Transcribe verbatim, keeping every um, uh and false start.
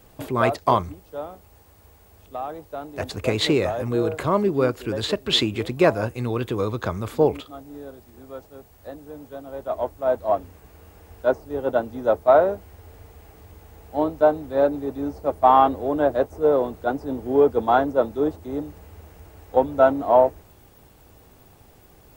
light on. That's the case here, and we would calmly work through the set procedure together in order to overcome the fault. Engine generator off light on. Das wäre dann dieser Fall. Und dann werden wir dieses Verfahren ohne Hetze und ganz in Ruhe gemeinsam durchgehen, um dann auch